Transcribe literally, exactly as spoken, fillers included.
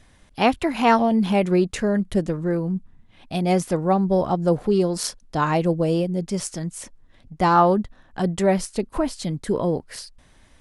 After Helen had returned to the room, and as the rumble of the wheels died away in the distance, Dowd addressed a question to Oakes.